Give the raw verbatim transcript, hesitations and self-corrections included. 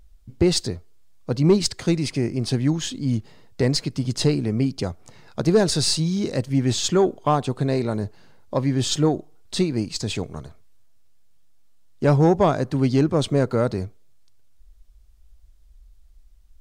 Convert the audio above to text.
bedste og de mest kritiske interviews i danske digitale medier. Og det vil altså sige, at vi vil slå radiokanalerne, og vi vil slå tv-stationerne. Jeg håber, at du vil hjælpe os med at gøre det.